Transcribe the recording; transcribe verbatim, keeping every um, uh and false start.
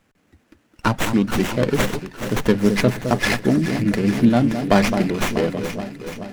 Absolut sicher ist, dass der Wirtschaftsabschwung in Griechenland beispiellos wäre.